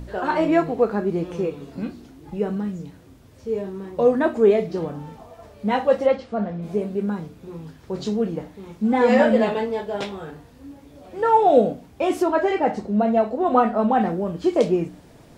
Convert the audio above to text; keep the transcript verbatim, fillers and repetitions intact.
Ah, ebyokukwe kabireke. Yamanya. Yamanya. Olunaku yajja wano. Nakwatira kifaananyi nze manyi. Okiwulira. N'amanya ga mwana. No, ensonga teri kati kumanya kuba omwana omwana wono kitegeeza.